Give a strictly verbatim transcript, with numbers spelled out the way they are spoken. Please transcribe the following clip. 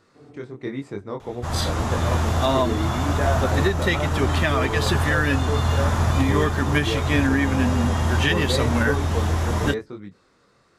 Eso que dices, ¿no? Cómo um, but they didn't take into account, I guess if you're in New York or Michigan or even in Virginia somewhere. Estos